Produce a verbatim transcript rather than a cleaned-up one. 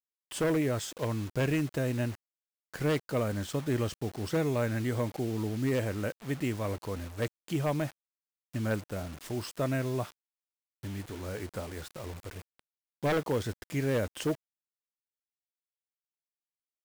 Zolias on perinteinen kreikkalainen sotilaspuku, sellainen, johon kuuluu miehelle vitivalkoinen vekkihame nimeltään fustanella. Nimi tulee Italiasta alun perin. Valkoiset kireät sukset.